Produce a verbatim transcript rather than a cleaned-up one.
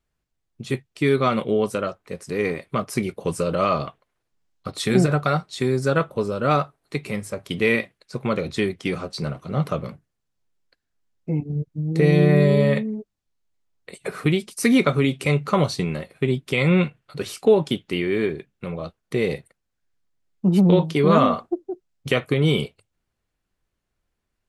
じゅっ級があの大皿ってやつで、まあ次小皿、あ、中うん。皿かな中皿、小皿で剣先で、そこまでがじゅうきゅう、はち、ななかな多分。えで、ー、振り、次が振り剣かもしんない。振り剣、あと飛行機っていうのがあって、飛行うん。なん、機は逆に